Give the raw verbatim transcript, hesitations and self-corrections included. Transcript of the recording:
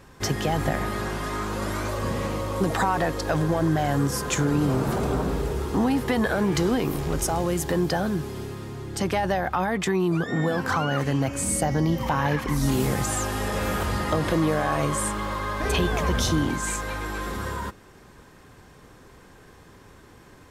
together. The product of one man's dream. We've been undoing what's always been done. Together, our dream will color the next seventy-five years. Open your eyes, take the keys.